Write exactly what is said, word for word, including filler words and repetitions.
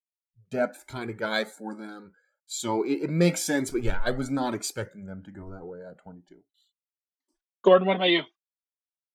depth kind of guy for them. So it, it makes sense. But yeah, I was not expecting them to go that way at twenty-two. Gordon, what about you?